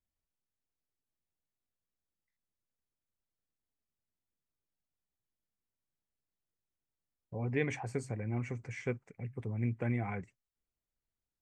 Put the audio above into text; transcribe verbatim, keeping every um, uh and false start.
هو دي مش حاسسها، لان انا شفت شاشات ألف وثمانين تانية عادي.